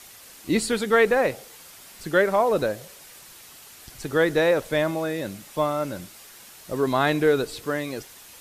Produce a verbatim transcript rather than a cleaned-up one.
Easter's a great day. It's a great holiday. It's a great day of family and fun and a reminder that spring is